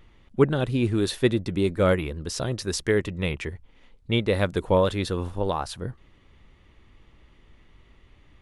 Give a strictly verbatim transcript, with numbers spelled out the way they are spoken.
Would not he who is fitted to be a guardian, besides the spirited nature, need to have the qualities of a philosopher?